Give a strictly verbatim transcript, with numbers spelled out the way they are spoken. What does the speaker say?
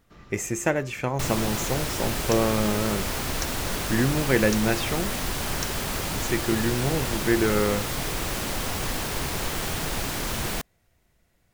Et c'est ça la différence, à mon sens, entre euh, l'humour et l'animation. C'est que l'humour, vous pouvez le...